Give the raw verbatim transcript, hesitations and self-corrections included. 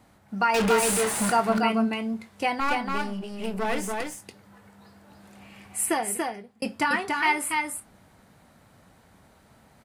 by this government cannot, cannot be reversed. reversed. Sir, Sir, the time, time has, has